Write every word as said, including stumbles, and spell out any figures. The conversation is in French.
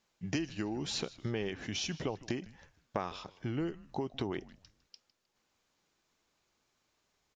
d'Hélios, mais fut supplanté par Leucothoé.